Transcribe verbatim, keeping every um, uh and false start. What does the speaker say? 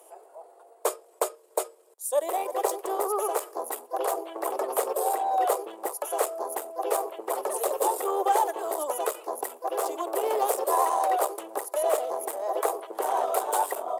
Said it ain't what you do. Said if I do what I do, she would be lost alive.